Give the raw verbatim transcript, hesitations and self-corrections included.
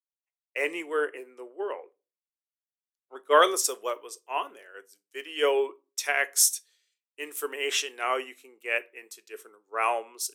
anywhere in the world, regardless of what was on there. It's video, text, information. Now you can get into different realms,